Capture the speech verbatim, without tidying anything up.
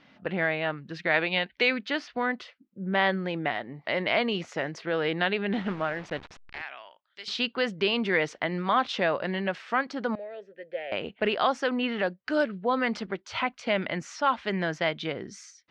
but here I am describing it. They just weren't manly men in any sense, really, not even in a modern sense at all. The Sheik was dangerous and macho and an affront to the morals of the day, but he also needed a good woman to protect him and soften those edges.